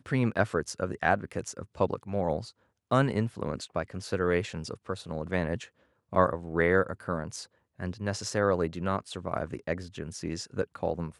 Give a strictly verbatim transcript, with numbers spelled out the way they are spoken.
supreme efforts of the advocates of public morals, uninfluenced by considerations of personal advantage, are of rare occurrence, and necessarily do not survive the exigencies that call them